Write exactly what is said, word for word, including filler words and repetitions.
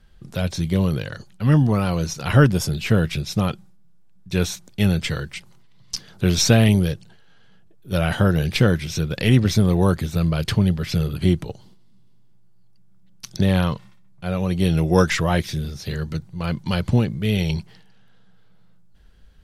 to actually go in there. I remember when I was, I heard this in church, and it's not just in a church. There's a saying that, that I heard in a church. It said that eighty percent of the work is done by twenty percent of the people. Now, I don't want to get into works righteousness here, but my, my point being,